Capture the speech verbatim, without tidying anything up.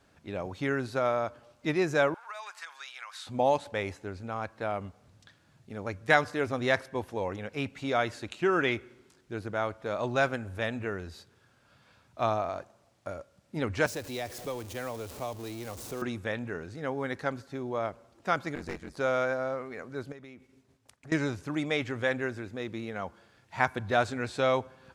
You know, here's, uh, it is a relatively, you know, small space. There's not, um, you know, like downstairs on the expo floor, you know, A P I security, there's about uh, eleven vendors. Uh, uh, you know, just at the expo in general, there's probably, you know, thirty vendors. You know, when it comes to uh, time synchronization, it's, uh, you know, there's maybe, these are the three major vendors. There's maybe, you know, half a dozen or so.